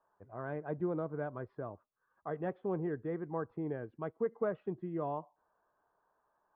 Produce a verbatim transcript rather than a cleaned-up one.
All right, I do enough of that myself. All right, next one here, David Martinez. My quick question to y'all.